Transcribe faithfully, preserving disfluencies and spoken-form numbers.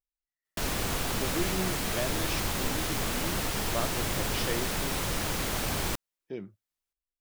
The vision vanished immediately, but it had shaken him.